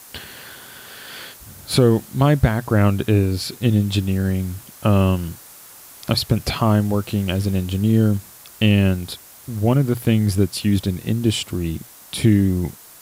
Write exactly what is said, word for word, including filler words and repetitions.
So my background is in engineering. Um, I've spent time working as an engineer, and one of the things that's used in industry to